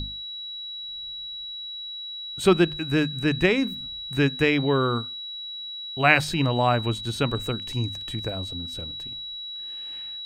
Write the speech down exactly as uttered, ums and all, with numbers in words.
So the the the day that they were last seen alive was December thirteenth, two thousand seventeen.